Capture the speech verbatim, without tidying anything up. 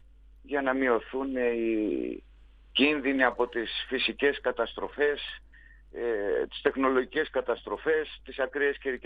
για να μειωθούν οι κίνδυνοι από τις φυσικές καταστροφές, ε, τις τεχνολογικές καταστροφές, τις ακραίες καιρικές